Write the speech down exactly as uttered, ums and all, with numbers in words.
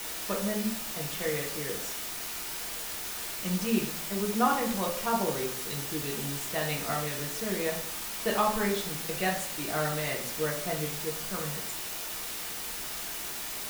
footmen, and charioteers. Indeed, it was not until cavalry was included in the standing army of Assyria that operations against the Aramaeans were attended with permanence.